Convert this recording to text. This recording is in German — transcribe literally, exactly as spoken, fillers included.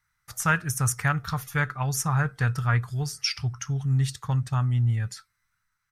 Zur Laufzeit ist das Kernkraftwerk außerhalb der drei großen Strukturen nicht kontaminiert.